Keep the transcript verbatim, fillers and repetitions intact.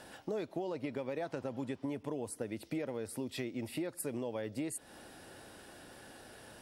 Но экологи говорят, это будет непросто, ведь первые случаи инфекции, новое действие.